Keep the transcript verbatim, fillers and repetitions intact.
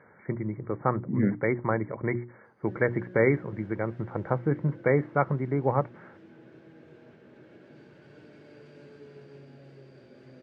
Ich finde die nicht interessant. Und mhm. Space meine ich auch nicht so Classic Space und diese ganzen fantastischen Space-Sachen, die Lego hat.